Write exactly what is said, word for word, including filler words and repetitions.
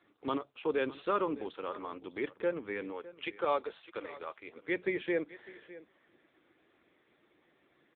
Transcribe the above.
Man šodien saruna būs ar Armandu Birkenu, vienu no Čikāgas skanīgākajiem pietīšiem.